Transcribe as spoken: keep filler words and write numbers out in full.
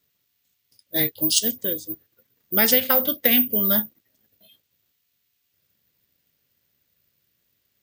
É, com certeza. Mas aí falta o tempo, né?